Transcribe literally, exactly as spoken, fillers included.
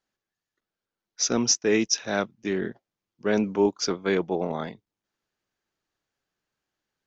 Some states have their brand books available online.